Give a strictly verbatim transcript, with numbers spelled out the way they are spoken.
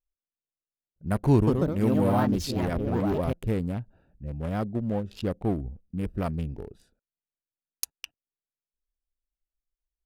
Nakuru nĩ ũmwe wa mĩciĩ ya bũrũri wa Kenya na ĩmwe ya ngumo cia kũu nĩ Flamingos.